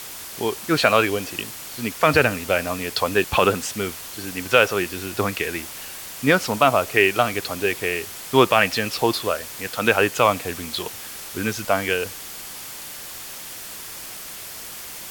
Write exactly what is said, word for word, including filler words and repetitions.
我又想到一个问题，就是你放假两个礼拜，然后你的团队跑得很 smooth， 就是你不在的时候，也就是都很给力。你有什么办法可以让一个团队可以，如果把你今天抽出来，你的团队还是照样可以运作？我真的是当一个